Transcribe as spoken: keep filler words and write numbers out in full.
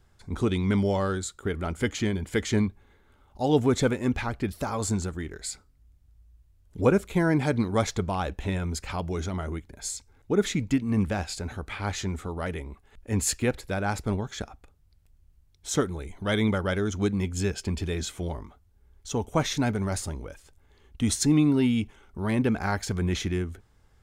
including memoirs, creative nonfiction, and fiction, all of which have impacted thousands of readers. What if Karen hadn't rushed to buy Pam's Cowboys Are My Weakness? What if she didn't invest in her passion for writing and skipped that Aspen workshop? Certainly, writing by writers wouldn't exist in today's form. So a question I've been wrestling with: do seemingly random acts of initiative,